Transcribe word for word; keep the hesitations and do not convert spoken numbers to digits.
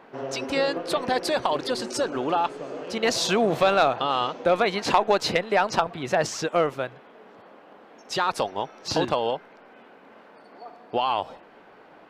今天状态最好的就是正如啦，今天十五分了啊，得分已经超过前两场比赛十二分，加总哦，total哦，哇哦！